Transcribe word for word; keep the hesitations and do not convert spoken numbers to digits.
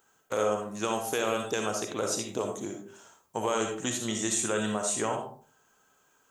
euh, disons, faire un thème assez classique. Donc, euh, on va plus miser sur l'animation.